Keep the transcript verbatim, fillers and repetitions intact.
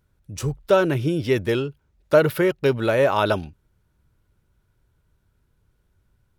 جھکتا نہیں یہ دل طرفِ قبلۂ عالم